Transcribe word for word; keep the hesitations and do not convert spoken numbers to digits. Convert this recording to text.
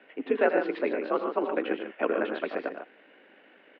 In two thousand sixteen, at the Science and Autonomous Convention held at the National Space Centre,